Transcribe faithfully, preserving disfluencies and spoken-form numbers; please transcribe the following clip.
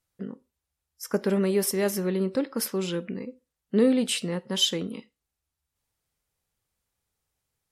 с которым ее связывали не только служебные, но и личные отношения.